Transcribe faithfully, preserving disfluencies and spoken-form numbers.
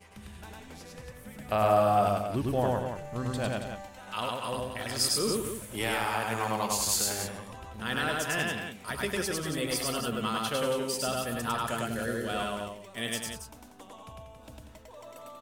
Uh, lukewarm. Room ten. I'll, I'll as a spoof. Yeah, I don't know what else to say. nine out of ten. I think this movie makes fun of the macho stuff in Top Gun very well, and it's